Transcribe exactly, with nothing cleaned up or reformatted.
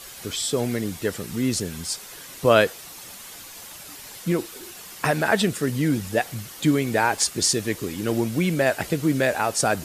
for so many different reasons. But, you know, I imagine for you that doing that specifically, you know, when we met, I think we met outside